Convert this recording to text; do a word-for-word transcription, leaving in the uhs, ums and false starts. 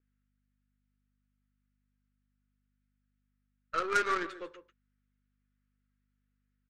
Ah ouais, non, les trois.